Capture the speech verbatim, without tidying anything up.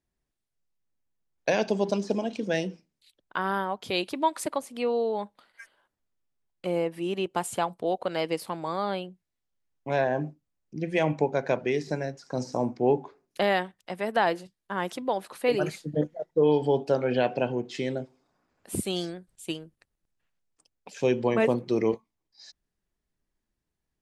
É, eu tô voltando semana que vem. Ah, ok. Que bom que você conseguiu é, vir e passear um pouco, né? Ver sua mãe. É, aliviar um pouco a cabeça, né? Descansar um pouco. É, é verdade. Ai, que bom, fico Semana feliz. que vem já tô voltando já pra rotina. Sim, sim. Foi bom Mas enquanto durou.